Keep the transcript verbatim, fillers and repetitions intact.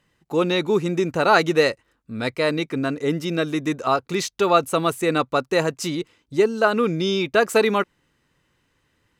ಕೊನೆಗೂ ಹಿಂದಿನ್ ಥರ ಆಗಿದೆ. ಮೆಕ್ಯಾನಿಕ್ ನನ್ ಎಂಜಿನ್ನಲ್ಲಿದ್ದಿದ್ ಆ ಕ್ಲಿಷ್ಟವಾದ್ ಸಮಸ್ಯೆನ ಪತ್ತೆಹಚ್ಚಿ ಎಲ್ಲನೂ ನೀಟಾಗ್ ಸರಿ ಮಾಡ್